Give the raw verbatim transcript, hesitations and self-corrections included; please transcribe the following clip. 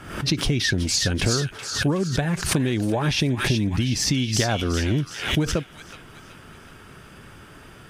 Education Center rode back from a Washington, D C gathering with a